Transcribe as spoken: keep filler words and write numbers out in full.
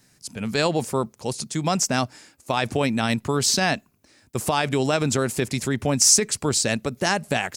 It's been available for close to two months now, five point nine percent. The five to elevens are at fifty-three point six percent, but that vax